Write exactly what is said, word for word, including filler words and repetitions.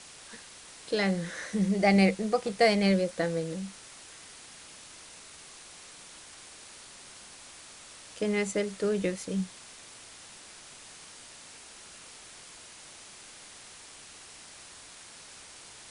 Claro, da ner- un poquito de nervios también, ¿no? Que no es el tuyo, sí.